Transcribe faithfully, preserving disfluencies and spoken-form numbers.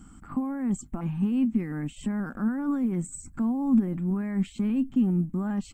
Chorus behavior. Sure early is scolded where shaking blush.